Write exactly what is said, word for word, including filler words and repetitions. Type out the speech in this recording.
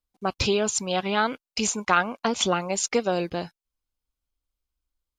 Matthäus Merian diesen Gang als langes Gewölbe.